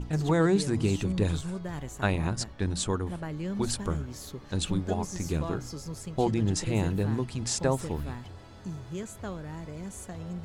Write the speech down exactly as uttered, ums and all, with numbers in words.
"And where is the gate of death?" I asked in a sort of whisper as we walked together, holding his hand and looking stealthily.